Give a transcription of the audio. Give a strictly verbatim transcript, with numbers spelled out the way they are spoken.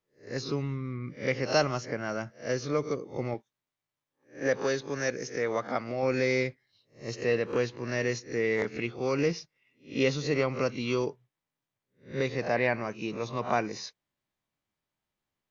es un vegetal más que nada. Es lo que, como le puedes poner este guacamole, este le puedes poner este frijoles, y eso sería un platillo vegetariano aquí, los nopales.